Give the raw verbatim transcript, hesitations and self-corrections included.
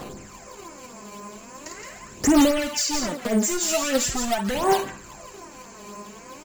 Ты молодчина, поддерживаешь меня, да?